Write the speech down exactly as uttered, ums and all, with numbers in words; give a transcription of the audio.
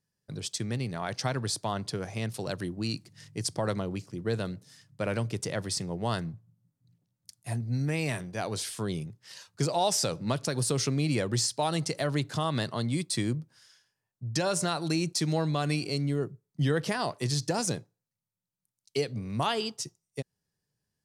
and there's too many now. I try to respond to a handful every week. It's part of my weekly rhythm, but I don't get to every single one. And man, that was freeing. Because also, much like with social media, responding to every comment on YouTube does not lead to more money in your, your account. It just doesn't. It might.